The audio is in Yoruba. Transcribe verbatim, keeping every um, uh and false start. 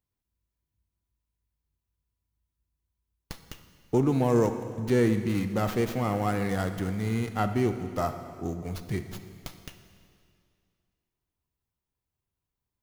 Olúmọ Rock jẹ́ ibi ìgbafẹ́ fún àwọn arìnrìn-àjò ní Abẹ́òkúta, Ògùn State.